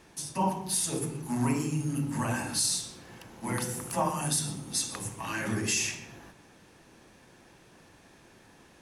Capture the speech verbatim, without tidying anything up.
Spots of green grass where thousands of Irish